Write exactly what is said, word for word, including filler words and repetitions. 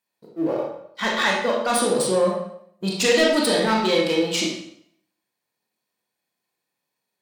我还还告诉我说，你绝对不准让别人给你取